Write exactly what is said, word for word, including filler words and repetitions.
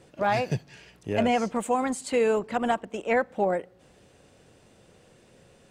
right? Yes. And they have a performance, too, coming up at the airport